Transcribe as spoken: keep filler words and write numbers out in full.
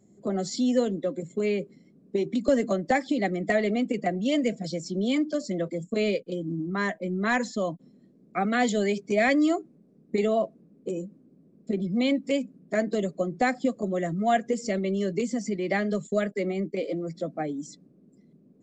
conocido lo que fue picos de contagio y lamentablemente también de fallecimientos en lo que fue en, mar, en marzo a mayo de este año, pero eh, felizmente tanto los contagios como las muertes se han venido desacelerando fuertemente en nuestro país.